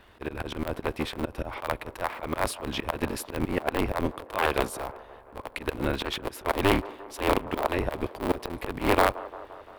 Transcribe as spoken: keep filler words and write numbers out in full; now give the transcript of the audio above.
إلى الهجمات التي شنتها حركة حماس والجهاد الإسلامي عليها من قطاع غزة، مؤكدا أن الجيش الإسرائيلي سيرد عليها بقوة كبيرة